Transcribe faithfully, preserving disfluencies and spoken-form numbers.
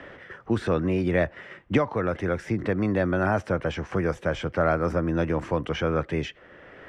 huszonnégyre. Gyakorlatilag szinte mindenben a háztartások fogyasztása talán az, ami nagyon fontos adat, és